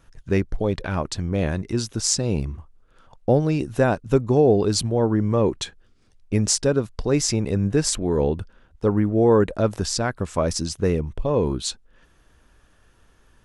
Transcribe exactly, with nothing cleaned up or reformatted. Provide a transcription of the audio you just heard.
they point out to man is the same, only that the goal is more remote. Instead of placing in this world the reward of the sacrifices they impose,